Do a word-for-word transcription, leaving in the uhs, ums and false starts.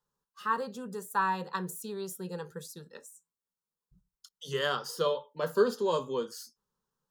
how did you decide I'm seriously going to pursue this? Yeah. So my first love was